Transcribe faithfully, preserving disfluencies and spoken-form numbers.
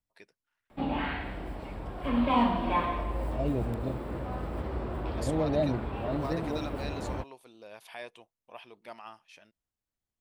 كده. ايوه بالظبط. بس هو وبعد كده جامد وبعد عايز زي ما كده بقول لك. لما ايه اللي ظهر له في ال- في حياته، وراح له الجامعة عشان